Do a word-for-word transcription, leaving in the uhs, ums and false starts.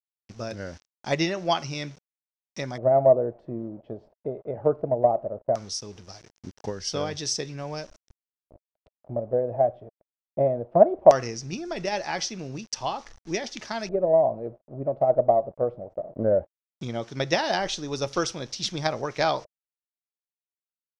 but yeah. I didn't want him and my grandmother to just, it, it hurt them a lot that our family was so divided. Of course. So yeah. I just said, you know what? I'm going to bury the hatchet. And the funny part is, me and my dad, actually, when we talk, we actually kind of get along if we don't talk about the personal stuff. Yeah. You know, because my dad actually was the first one to teach me how to work out.